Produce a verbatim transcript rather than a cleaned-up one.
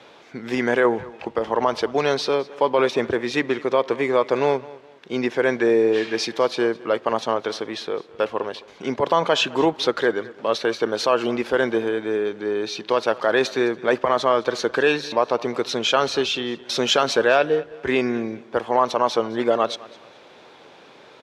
vii mereu cu performanțe bune, însă fotbalul este imprevizibil, câteodată vii, câteodată nu. Indiferent de, de situație, la echipa națională trebuie să vii să performezi. Important ca și grup să credem. Asta este mesajul, indiferent de, de, de situația care este. La echipa națională trebuie să crezi, atâta timp cât sunt șanse și sunt șanse reale prin performanța noastră în Liga Națională.